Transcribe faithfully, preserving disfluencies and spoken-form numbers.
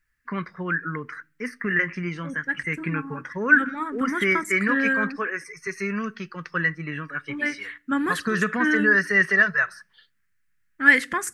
contrôle l'autre? Est-ce que l'intelligence artificielle qui nous Exactement. contrôle, Ben moi, ou ben moi, je c'est pense c'est nous qui que contrôle, c'est c'est nous qui contrôle l'intelligence ouais, artificielle? ben moi, Parce je que pense je pense que c'est que le, c'est c'est l'inverse. ouais, je pense